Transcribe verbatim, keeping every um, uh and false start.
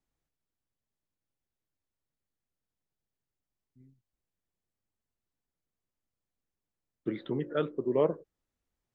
ثلاثمائة ألف دولار؟